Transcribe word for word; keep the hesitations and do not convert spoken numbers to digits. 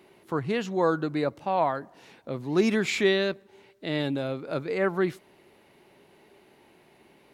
for His Word to be a part of leadership and of, of every